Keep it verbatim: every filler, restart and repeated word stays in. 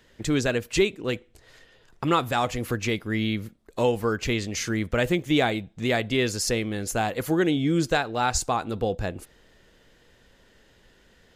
too is that if Jake, like, I'm not vouching for Jake Reeve over Chazen Shreve, but I think the the idea is the same, is that if we're going to use that last spot in the bullpen,